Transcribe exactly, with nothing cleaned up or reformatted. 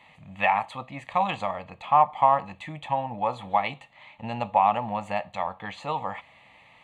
that's what these colors are. The top part, the two-tone, was white, and then the bottom was that darker silver.